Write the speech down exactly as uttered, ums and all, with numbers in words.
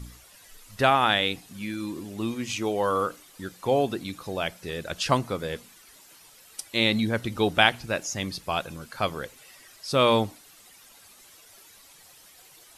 die, you lose your your gold that you collected, a chunk of it, and you have to go back to that same spot and recover it. So